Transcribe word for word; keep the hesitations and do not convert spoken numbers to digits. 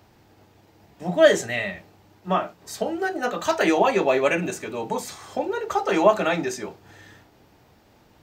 僕はですね、まあそんなになんか肩弱い弱い言われるんですけど、僕そんなに肩弱くないんですよ。